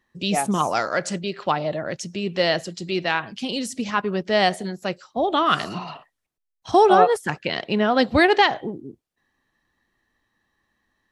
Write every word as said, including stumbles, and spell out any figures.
be yes. smaller or to be quieter or to be this or to be that. Can't you just be happy with this? And it's like, hold on, hold oh. on a second, you know, like where did that,